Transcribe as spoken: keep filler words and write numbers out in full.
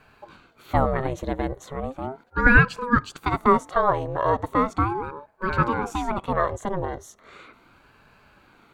film-related events or anything? Well, I actually watched for the first time uh, The First Omen, which I didn't see when it came out in cinemas.